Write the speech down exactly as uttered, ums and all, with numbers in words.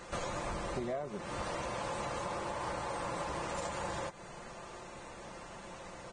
He has it.